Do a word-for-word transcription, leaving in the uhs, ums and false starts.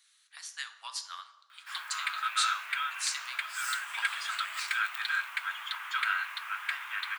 As there was none, he continued himself with sipping of hot.